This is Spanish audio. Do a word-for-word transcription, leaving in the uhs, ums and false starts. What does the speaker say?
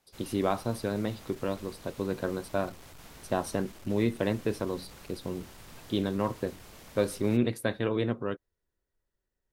Y si vas a Ciudad de México y pruebas los tacos de carne asada, se hacen muy diferentes a los que son aquí en el norte. Entonces, si un extranjero viene a probar